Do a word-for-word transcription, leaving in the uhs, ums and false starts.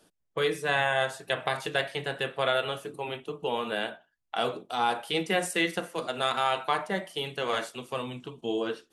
Pois é, acho que a partir da quinta temporada não ficou muito bom, né? A, a quinta e a sexta, fo- na, a quarta e a quinta, eu acho, não foram muito boas.